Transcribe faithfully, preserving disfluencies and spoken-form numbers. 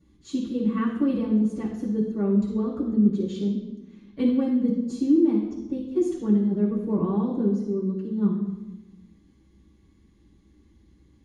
She came halfway down the steps of the throne to welcome the magician, and when the two met, they kissed one another before all those who were looking on.